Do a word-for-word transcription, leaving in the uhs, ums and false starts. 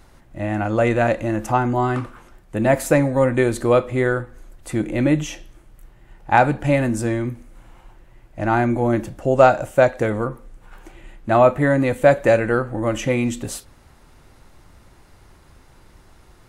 and I lay that in a timeline. The next thing we're going to do is go up here to Image, Avid Pan and Zoom, and I am going to pull that effect over. Now up here in the effect editor, we're going to change this